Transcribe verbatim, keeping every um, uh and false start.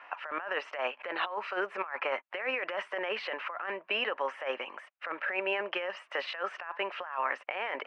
For Mother's Day, then Whole Foods Market. They're your destination for unbeatable savings. From premium gifts to show-stopping flowers and